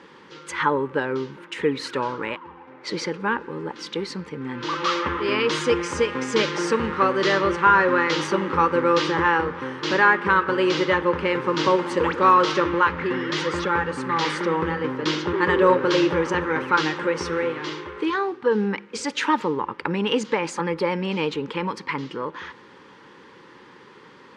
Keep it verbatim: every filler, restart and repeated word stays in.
tell the true story. So we said, right, well, let's do something then. The A six six six, some call the Devil's Highway and some call the road to hell. But I can't believe the devil came from Bolton and gorged on black peas astride a small stone elephant. And I don't believe there was ever a fan of Chris Rea. The album is a travellogue. I mean, it is based on a day me and Adrian came up to Pendle.